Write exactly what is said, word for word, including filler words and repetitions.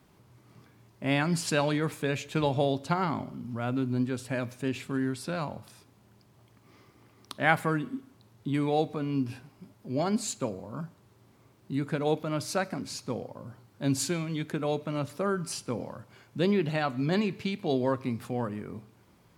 And sell your fish to the whole town, rather than just have fish for yourself. After you opened one store, you could open a second store, and soon you could open a third store. Then you'd have many people working for you,